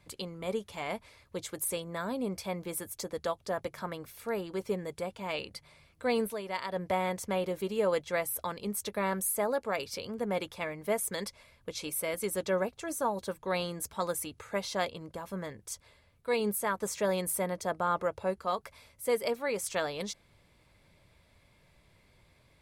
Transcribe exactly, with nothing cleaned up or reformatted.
in Medicare, which would see nine in ten visits to the doctor becoming free within the decade. Greens leader Adam Bandt made a video address on Instagram celebrating the Medicare investment, which he says is a direct result of Greens' policy pressure in government. Greens South Australian Senator Barbara Pocock says every Australian